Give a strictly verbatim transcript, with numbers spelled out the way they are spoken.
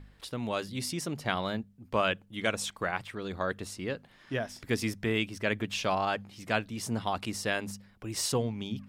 them was you see some talent, but you got to scratch really hard to see it. Yes. Because he's big, he's got a good shot, he's got a decent hockey sense, but he's so meek.